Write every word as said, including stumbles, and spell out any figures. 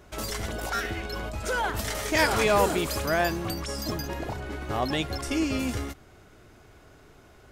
Can't we all be friends? I'll make tea.